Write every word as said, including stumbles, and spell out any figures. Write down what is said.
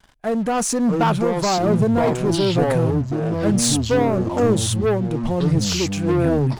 And thus in battle vile the knight was overcome, and spawn all swarmed upon his glittering helmet.